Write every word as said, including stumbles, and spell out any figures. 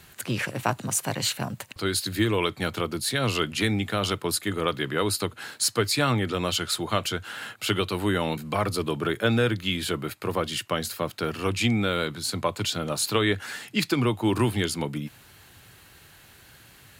w atmosferę świąt. To jest wieloletnia tradycja, że dziennikarze Polskiego Radia Białystok specjalnie dla naszych słuchaczy przygotowują bardzo dobrej energii, żeby wprowadzić Państwa w te rodzinne, sympatyczne nastroje i w tym roku również zmobilizowali